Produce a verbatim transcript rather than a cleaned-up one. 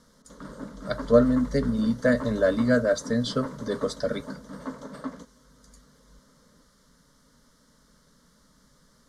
Actualmente milita en la Liga de Ascenso de Costa Rica.